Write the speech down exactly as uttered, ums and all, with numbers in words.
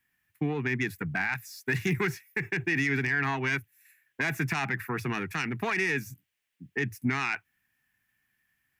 pool. Maybe it's the baths that he was that he was in Harrenhal with. That's a topic for some other time. The point is, it's not